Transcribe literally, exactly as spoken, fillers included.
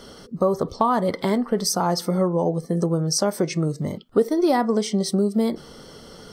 both applauded and criticized for her role within the women's suffrage movement. Within the abolitionist movement,